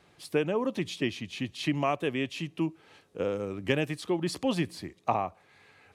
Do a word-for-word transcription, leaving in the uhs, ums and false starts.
jste neurotičtější, či čím máte větší tu e, genetickou dispozici. A